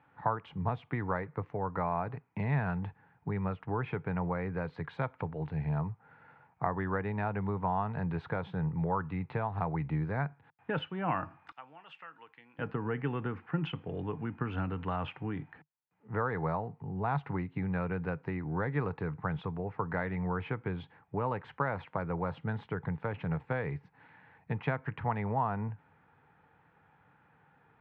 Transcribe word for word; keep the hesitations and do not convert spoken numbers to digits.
Hearts must be right before God, and we must worship in a way that's acceptable to Him. Are we ready now to move on and discuss in more detail how we do that? Yes, we are. I want to start looking at the regulative principle that we presented last week. Very well. Last week you noted that the regulative principle for guiding worship is well expressed by the Westminster Confession of Faith. In chapter twenty-one,